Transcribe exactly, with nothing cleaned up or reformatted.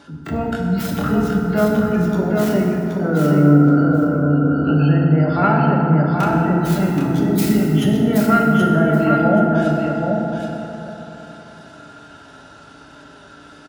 Donc, le conseil général, conseil général de l'Aveyron.